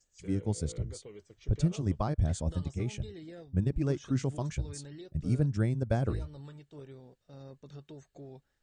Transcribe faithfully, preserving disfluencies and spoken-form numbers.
vehicle systems, potentially bypass authentication, manipulate crucial functions, and even drain the battery.